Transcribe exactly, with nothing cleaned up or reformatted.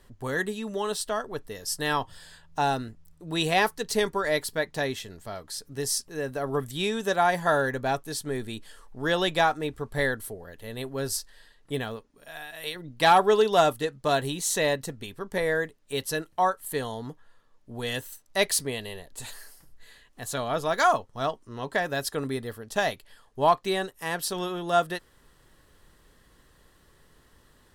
where do you want to start with this? Now, um, we have to temper expectation, folks. This the, the review that I heard about this movie really got me prepared for it. And it was, you know, uh, guy really loved it, but he said to be prepared, it's an art film with X-Men in it. And so I was like, oh, well, okay, that's going to be a different take. Walked in, absolutely loved it.